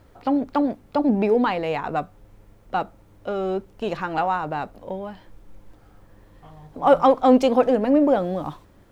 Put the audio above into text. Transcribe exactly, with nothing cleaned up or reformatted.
ต้องต้องต้องบิ้วใหม่เลยอะแบบแบบเออกี่ครั้งแล้วอะแบบโอ้ยเอาเอาเอาจริงคนอื่นไม่ไม่เบื่อมึงเหรอ